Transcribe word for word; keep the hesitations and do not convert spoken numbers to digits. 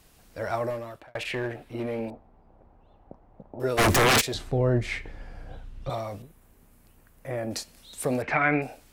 They're out on our pasture eating really delicious forage. Uh, and from the time